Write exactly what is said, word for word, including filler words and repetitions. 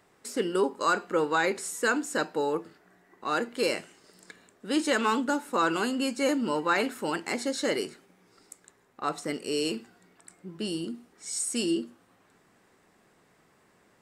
look or provide some support or care. Which among the following is a mobile phone accessory? Option A, B, C.